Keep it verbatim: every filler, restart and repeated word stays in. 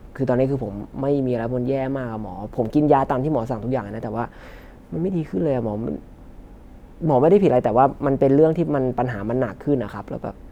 คือตอนนี้คือผมไม่มีอะไรมันแย่มากหมอผมกินยาตามที่หมอสั่งทุกอย่างนะแต่ว่ามันไม่ดีขึ้นเลยหมอหมอไม่ได้ผิดอะไรแต่ว่ามันเป็นเรื่องที่มันปัญหามันหนักขึ้นนะครับแล้วแบบ